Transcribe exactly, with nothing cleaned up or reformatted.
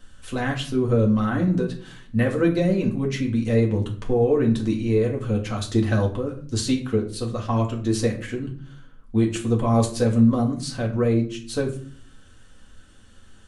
flashed through her mind that never again would she be able to pour into the ear of her trusted helper the secrets of the heart of deception, which for the past seven months had raged so